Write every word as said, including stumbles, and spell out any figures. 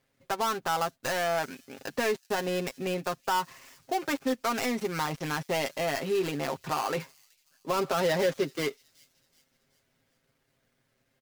Vantaalla ö, töissä, niin, niin tota, kumpi nyt on ensimmäisenä se ö, hiilineutraali? Vantaa ja Helsinki